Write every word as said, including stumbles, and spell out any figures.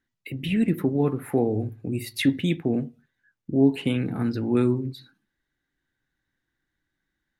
A beautiful waterfall with two people walking on the road.